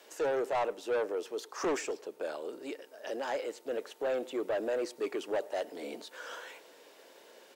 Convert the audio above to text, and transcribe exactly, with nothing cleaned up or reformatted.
theory without observers was crucial to Bell. And I, it's been explained to you by many speakers what that means.